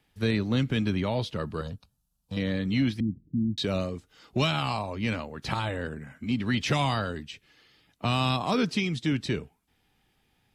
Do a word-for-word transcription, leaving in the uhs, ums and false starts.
they limp into the All-Star break and use the excuse of, well, you know, we're tired, need to recharge. Uh, other teams do too.